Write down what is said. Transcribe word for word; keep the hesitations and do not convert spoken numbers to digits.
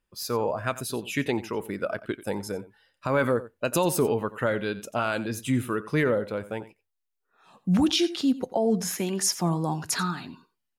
So I have this old shooting trophy that I put things in. However, that's also overcrowded and is due for a clear out, I think. Would you keep old things for a long time?